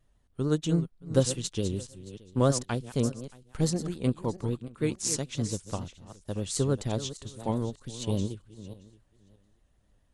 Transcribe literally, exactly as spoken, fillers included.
Religion, thus restrained, must, I think, presently incorporate great sections of thought that are still attached to formal Christianity.